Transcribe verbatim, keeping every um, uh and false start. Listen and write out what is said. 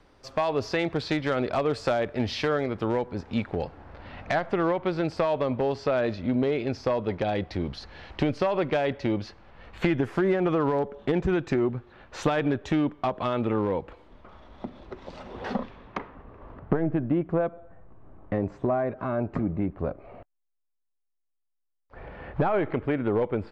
Let's follow the same procedure on the other side, ensuring that the rope is equal. After the rope is installed on both sides, you may install the guide tubes. To install the guide tubes, feed the free end of the rope into the tube, sliding the tube up onto the rope. Bring to D-clip and slide onto D-clip. Now we've completed the rope install.